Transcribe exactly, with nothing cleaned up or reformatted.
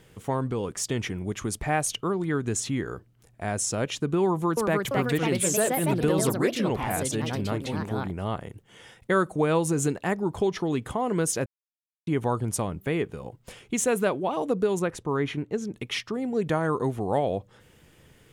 the Farm Bill extension, which was passed earlier this year. As such, the bill reverts back to provisions set in the bill's original passage in nineteen forty-nine. Eric Wales is an agricultural economist at the University of Arkansas in Fayetteville. He says that while the bill's expiration isn't extremely dire overall,